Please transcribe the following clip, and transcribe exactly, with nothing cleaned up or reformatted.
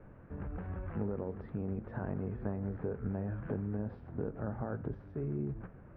little teeny tiny things that may have been missed that are hard to see.